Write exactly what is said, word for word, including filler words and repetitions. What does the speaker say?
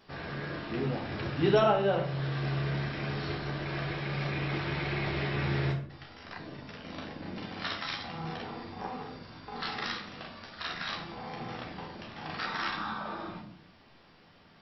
इधर आ इधर